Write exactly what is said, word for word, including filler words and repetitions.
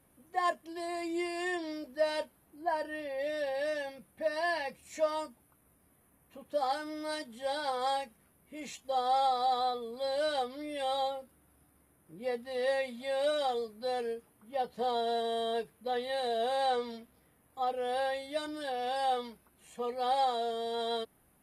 Dertliyim, dertlerim pek çok, tutanacak hiç dalım yok. Yedi yıldır yataktayım, arayanım soran